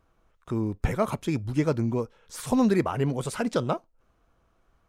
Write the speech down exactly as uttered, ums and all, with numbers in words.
그 배가 갑자기 무게가 는 거 선원들이 많이 먹어서 살이 쪘나?